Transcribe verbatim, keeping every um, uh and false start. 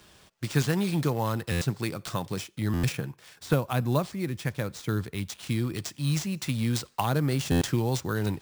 because then you can go on and simply accomplish your mission. So I'd love for you to check out Serve H Q. It's easy to use automation tools. We're in an